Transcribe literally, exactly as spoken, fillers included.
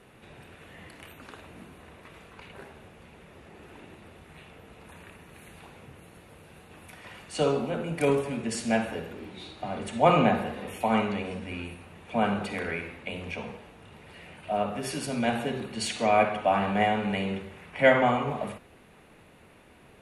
So let me go through this method. Uh, it's one method of finding the planetary angel. Uh, this is a method described by a man named Hermann of